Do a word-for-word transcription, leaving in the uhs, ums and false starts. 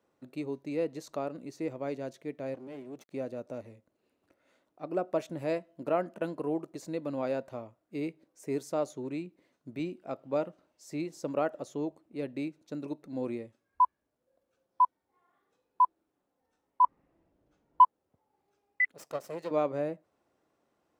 की होती है, जिस कारण इसे हवाई जहाज के टायर में यूज किया जाता है। अगला प्रश्न है, ग्रैंड ट्रंक रोड किसने बनवाया था? ए शेरशाह सूरी, बी अकबर, सी सम्राट अशोक या डी चंद्रगुप्त मौर्य। इसका सही जवाब है